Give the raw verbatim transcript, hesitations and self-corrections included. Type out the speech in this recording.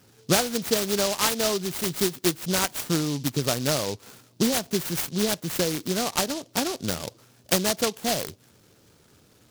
Rather than saying, you know, I know this is just, it's not true because I know, we have to we have to say, you know, I don't I don't know, and that's okay.